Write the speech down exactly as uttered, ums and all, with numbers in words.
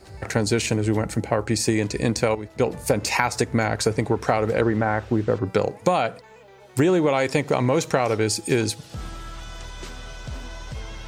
Transition as we went from PowerPC into Intel. We built fantastic Macs. I think we're proud of every Mac we've ever built. But really what I think I'm most proud of is, is